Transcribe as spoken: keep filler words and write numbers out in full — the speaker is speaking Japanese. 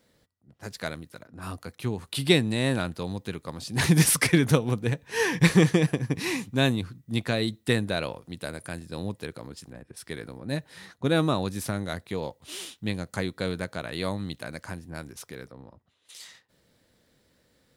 たちから見たらなんか今日不機嫌ねなんて思ってるかもしれないですけれどもね何にかい言ってんだろうみたいな感じで思ってるかもしれないですけれどもね、これはまあおじさんが今日目がかゆかゆだからよんみたいな感じなんですけれども、